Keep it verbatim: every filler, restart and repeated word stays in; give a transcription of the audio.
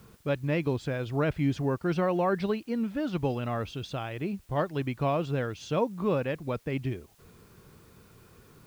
But Nagel says refuse workers are largely invisible in our society, partly because they're so good at what they do.